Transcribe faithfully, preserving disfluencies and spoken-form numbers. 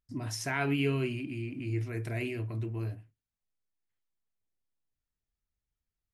más sabio y, y- y retraído con tu poder.